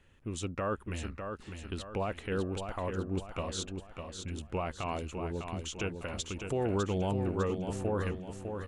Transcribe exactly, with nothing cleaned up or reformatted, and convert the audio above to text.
It was a dark man. A dark man. His black hair was powdered with dust, and his black eyes were looking steadfastly forward along the road before him.